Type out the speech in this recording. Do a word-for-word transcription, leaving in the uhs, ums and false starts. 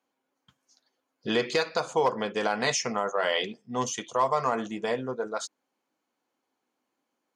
Le piattaforme della National Rail non si trovano al livello della strada.